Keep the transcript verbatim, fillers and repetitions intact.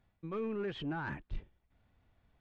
Moonless night.